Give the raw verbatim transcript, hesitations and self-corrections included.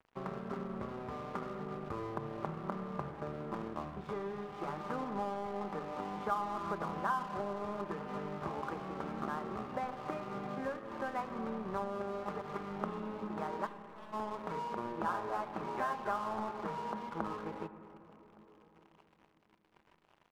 Je viens au monde, j'entre dans la ronde, pour essayer ma liberté, le soleil m'inonde. Il y a la danse, il y a la décadence, pour essayer